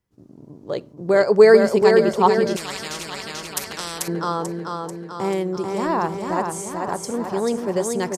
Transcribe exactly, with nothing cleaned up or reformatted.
like where where, where you think where I'm going to be talking to. Um, um, and yeah, yeah, that's that's what I'm feeling for this next.